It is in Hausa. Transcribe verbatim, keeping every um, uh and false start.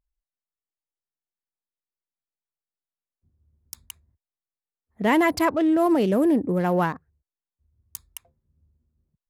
Rana ta ɓullo mai launin ɗorawa.